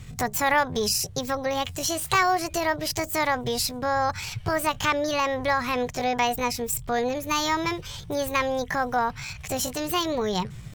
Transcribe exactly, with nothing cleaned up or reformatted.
to, co robisz i w ogóle jak to się stało, że ty robisz to, co robisz, bo poza Kamilem Blochem, który chyba jest naszym wspólnym znajomym, nie znam nikogo, kto się tym zajmuje.